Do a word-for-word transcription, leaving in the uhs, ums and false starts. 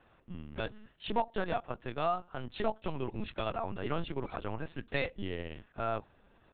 음. 그러니까 십억짜리 아파트가 한 칠억 정도로 공시가가 나온다. 이런 식으로 가정을 했을 때 예. 아,